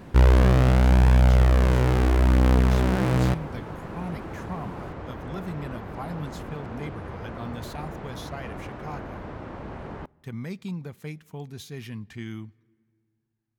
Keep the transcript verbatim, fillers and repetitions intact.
Experiencing the chronic trauma of living in a violence-filled neighborhood on the southwest side of Chicago, to making the fateful decision to